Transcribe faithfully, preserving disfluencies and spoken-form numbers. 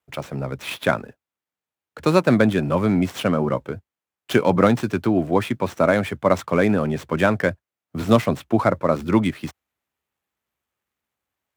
czasem nawet w ściany. Kto zatem będzie nowym mistrzem Europy? Czy obrońcy tytułu Włosi postarają się po raz kolejny o niespodziankę, wznosząc puchar po raz drugi w historii?